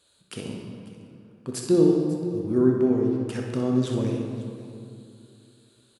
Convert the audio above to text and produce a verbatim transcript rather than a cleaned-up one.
king. But still, the weary boy kept on his way.